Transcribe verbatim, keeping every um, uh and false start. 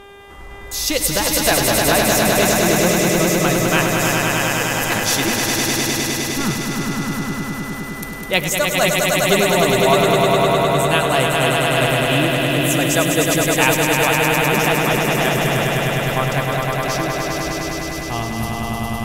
Shit, so that's that was that. That's kind of shitty. Yeah, because stuff like getting on the water is not like a need. It's like something that you have to do. Contact with issues.